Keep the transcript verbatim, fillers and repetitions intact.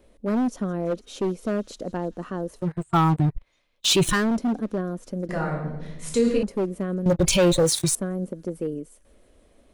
When tired, she searched about the house for her father. She found him at last in the garden, stooping to examine the potatoes for signs of disease.